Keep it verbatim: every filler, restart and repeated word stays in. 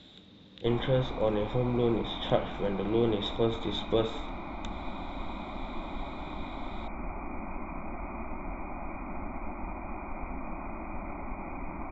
Interest on a home loan is charged when the loan is first disbursed.